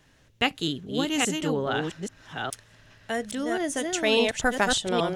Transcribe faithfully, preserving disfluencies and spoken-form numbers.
Becky, what is a doula? A doula is a trained professional